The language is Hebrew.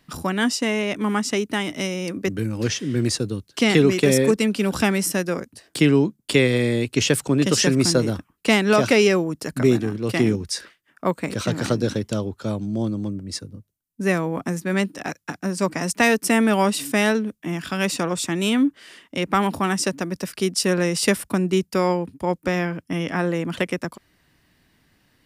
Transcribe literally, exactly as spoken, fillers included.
האחרונה שממש הייתה... במסעדות. כן, בהתעסקות עם כינוכי מסעדות. כאילו כשף קונדיטור של מסעדה. כן, לא כייעוץ, הכוונה. בדיוק, לא כייעוץ. אוקיי. ככה ככה דרך הייתה ארוכה המון המון במסעדות. זהו, אז באמת, אז אוקיי, אז אתה יוצא מראש פלד אחרי שלוש שנים, פעם האחרונה שאתה בתפקיד של שף קונדיטור פרופר על מחלקת הקונדיטור.